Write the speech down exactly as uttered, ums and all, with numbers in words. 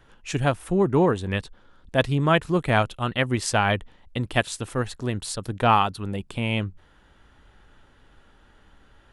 should have four doors in it, that he might look out on every side and catch the first glimpse of the gods when they came.